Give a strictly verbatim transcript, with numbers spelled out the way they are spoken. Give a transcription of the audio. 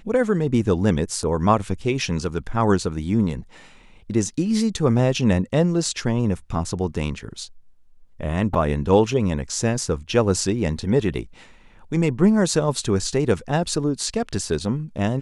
Whatever may be the limits or modifications of the powers of the Union, it is easy to imagine an endless train of possible dangers. And by indulging in excess of jealousy and timidity, we may bring ourselves to a state of absolute skepticism and